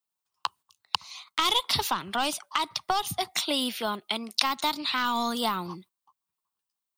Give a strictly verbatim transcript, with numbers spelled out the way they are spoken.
Ar y cyfan roedd adborth y cleifion yn gadarnhaol iawn.